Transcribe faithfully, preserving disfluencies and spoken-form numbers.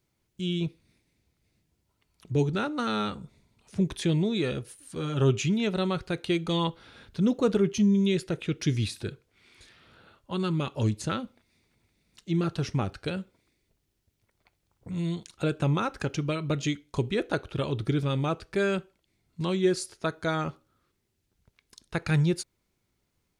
I Bogdana funkcjonuje w rodzinie w ramach takiego, ten układ rodzinny nie jest taki oczywisty. Ona ma ojca i ma też matkę, ale ta matka, czy bardziej kobieta, która odgrywa matkę, no jest taka, taka nieco